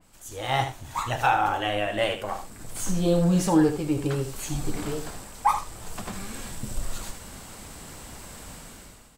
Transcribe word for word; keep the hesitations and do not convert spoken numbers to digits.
Tiens, là, là, là, pas. Tiens, où ils sont là, tes bébés? Tiens, tes bébés.